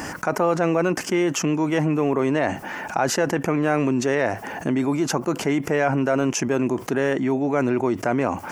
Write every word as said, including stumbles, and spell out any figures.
카터 장관은 특히 중국의 행동으로 인해 아시아 태평양 문제에 미국이 적극 개입해야 한다는 주변국들의 요구가 늘고 있다며